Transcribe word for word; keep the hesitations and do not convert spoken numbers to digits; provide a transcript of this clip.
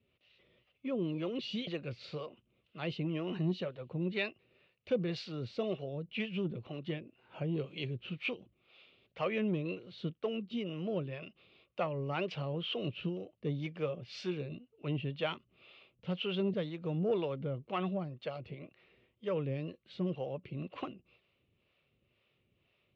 用容器这个词来形容很小的空间，特别是生活居住的空间，还有一个出处。陶渊明是东晋末年到南朝宋初的一个诗人文学家，他出生在一个没落的官宦家庭，幼年生活贫困。